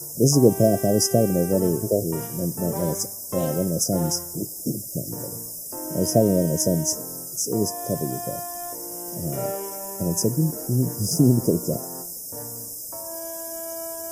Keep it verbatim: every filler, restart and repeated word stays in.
This is a good path. I was talking to my brother, okay. my, my, my, uh, one of my sons. I was talking to one of my sons. It was a couple years back. Uh, and I said, you, you, you need to take that.